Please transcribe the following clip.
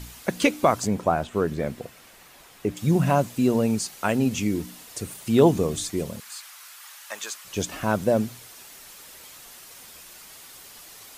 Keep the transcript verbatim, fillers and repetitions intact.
A kickboxing class, for example. If you have feelings, I need you to feel those feelings and just, just have them